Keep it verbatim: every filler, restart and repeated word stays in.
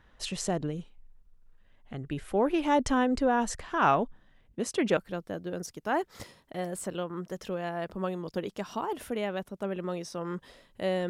Mister Sedley. And before he had time to ask how, visste du ikke akkurat det du ønsket deg, eh, selv om det tror jeg på mange måter det ikke har, fordi jeg vet at det er veldig mange som eh,